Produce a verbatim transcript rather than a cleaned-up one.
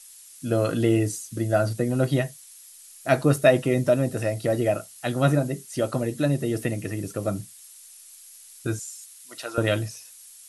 lo, les brindaban su tecnología a costa de que eventualmente sabían que iba a llegar algo más grande, se iba a comer el planeta y ellos tenían que seguir escapando. Entonces, muchas variables.